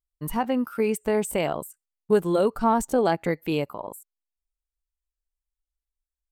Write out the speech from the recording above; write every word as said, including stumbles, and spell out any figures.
have increased their sales with low-cost electric vehicles.